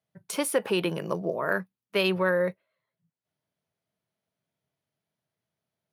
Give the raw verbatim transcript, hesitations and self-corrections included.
participating in the war. They were